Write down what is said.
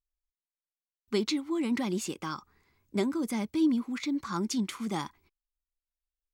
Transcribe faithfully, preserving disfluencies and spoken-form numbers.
《韦志倭人传》里写道，能够在卑弥呼身旁进出的，